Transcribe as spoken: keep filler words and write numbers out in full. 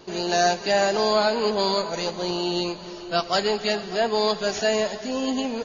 إلا كانوا عنه معرضين فقد كذبوا فسيأتيهم